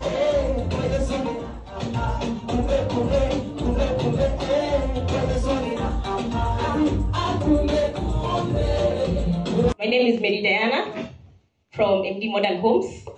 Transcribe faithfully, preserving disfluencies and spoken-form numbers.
eh, puede sonar, puede, puede, puede, puede, eh, puede sonar, My name is Mary Diana from M D Modern Homes.